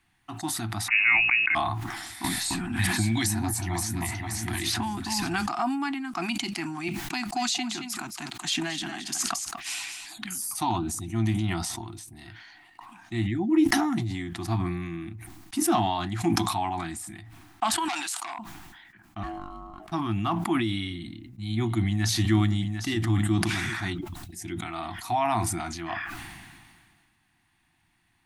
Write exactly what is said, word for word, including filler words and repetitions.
こそやっぱそうですよね。すんごい差がつきますね。やっぱりそうですよ。なんかあんまりなんか見ててもいっぱい香辛料使ったりとかしないじゃないですか。そうですね。基本的にはそうですね。で料理単位で言うと多分ピザは日本と変わらないですね。あ、そうなんですか。あ、多分ナポリによくみんな修行に行って東京とかに帰ったりするから変わらんすね、味は。